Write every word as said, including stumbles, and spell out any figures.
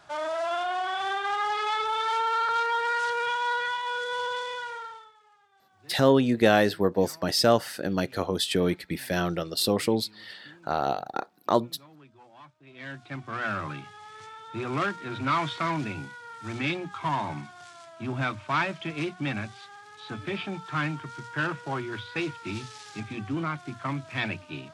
Tell you guys where both myself and my co-host Joey could be found on the socials. Uh, I'll only go off the air temporarily. The alert is now sounding. Remain calm. You have five to eight minutes, sufficient time to prepare for your safety if you do not become panicky.